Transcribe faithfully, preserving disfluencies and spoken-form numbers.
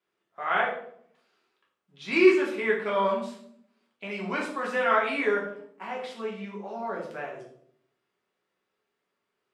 All right? Jesus here comes and he whispers in our ear, actually you are as bad as